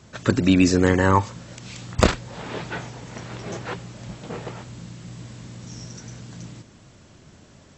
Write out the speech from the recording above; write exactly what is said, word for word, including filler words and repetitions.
I've put the B Bs in there now.